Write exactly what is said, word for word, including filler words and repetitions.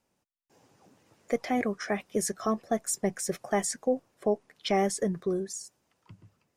The title track is a complex mix of classical, folk, jazz and blues.